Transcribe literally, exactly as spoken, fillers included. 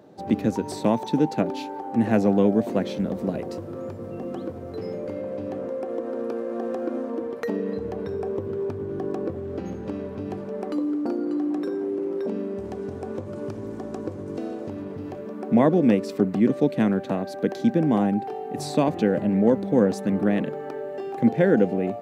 because it's soft to the touch and has a low reflection of light. Marble makes for beautiful countertops, but keep in mind it's softer and more porous than granite. Comparatively,